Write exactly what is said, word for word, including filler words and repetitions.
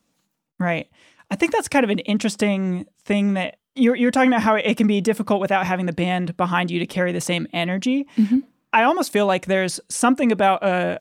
Right. I think that's kind of an interesting thing that you're, you're talking about, how it can be difficult without having the band behind you to carry the same energy. Mm-hmm. I almost feel like there's something about a,